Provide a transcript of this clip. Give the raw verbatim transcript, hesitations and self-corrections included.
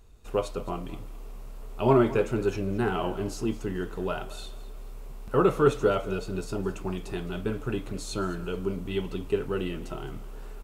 thrust upon me. I want to make that transition now and sleep through your collapse. I wrote a first draft of this in December twenty ten, and I've been pretty concerned I wouldn't be able to get it ready in time.